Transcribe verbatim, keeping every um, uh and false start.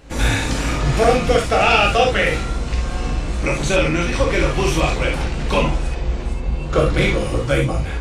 Pronto estará a tope. Profesor, nos dijo que lo puso a prueba. ¿Cómo? Conmigo, Damon.